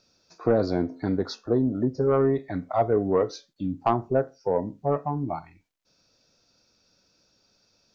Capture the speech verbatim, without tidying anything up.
present and explain literary and other works in pamphlet form or online.